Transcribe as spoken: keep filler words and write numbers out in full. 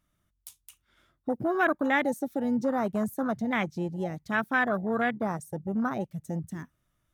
Hukumar Kula da Sufurin Jiragen Sama ta Najeriya ta fara horar da sabbin ma'aikatanta.